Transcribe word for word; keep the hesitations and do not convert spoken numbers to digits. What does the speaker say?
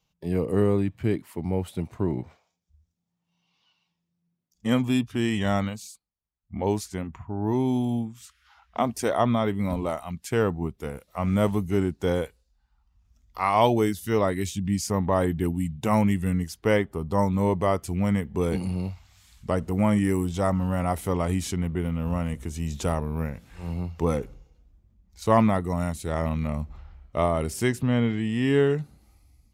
your early pick for most improved? M V P, Giannis. Most improved. I'm te- I'm not even gonna lie. I'm terrible at that. I'm never good at that. I always feel like it should be somebody that we don't even expect or don't know about to win it. But mm-hmm. like the one year with Ja Morant, I felt like he shouldn't have been in the running because he's Ja Morant. Mm-hmm. But so I'm not gonna answer. I don't know. Uh, the sixth man of the year.